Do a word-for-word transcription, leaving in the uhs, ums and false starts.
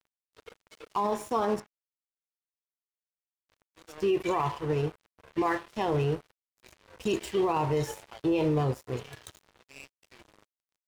All songs Steve Rothery, Mark Kelly, Pete Trewavas, Ian Mosley.